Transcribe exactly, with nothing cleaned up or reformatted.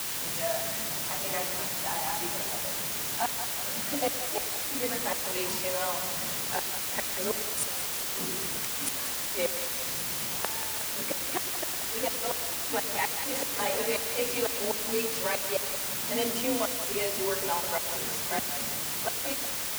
I think I can die happy because of it. Different types of H T M L. Like, okay, it takes you like one week to write it, and then two months to get it to work in all the references, right?